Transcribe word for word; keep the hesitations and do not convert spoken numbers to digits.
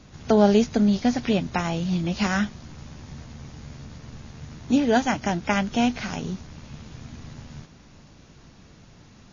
ตัวลิสต์ตรงนี้ก็จะเปลี่ยนไปเห็นไหมคะนี่คือลักษณะการการแก้ไข